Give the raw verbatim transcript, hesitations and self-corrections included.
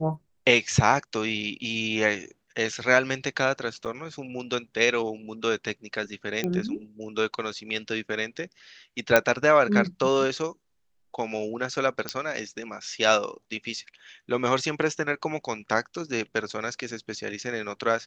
Exacto, y, y, eh, es realmente cada trastorno, es un mundo entero, un mundo de técnicas diferentes, Ujú, un mundo de conocimiento diferente, y tratar de abarcar todo ujú. eso como una sola persona es demasiado difícil. Lo mejor siempre es tener como contactos de personas que se especialicen en otras